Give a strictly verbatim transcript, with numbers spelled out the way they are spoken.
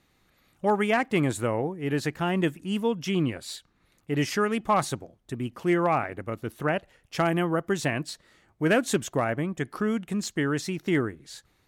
Or reacting as though it is a kind of evil genius. It is surely possible to be clear-eyed about the threat China represents without subscribing to crude conspiracy theories.